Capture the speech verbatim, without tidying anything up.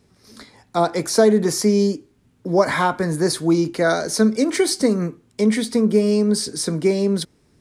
Uh, excited to see what happens this week. Uh, some interesting, interesting games, some games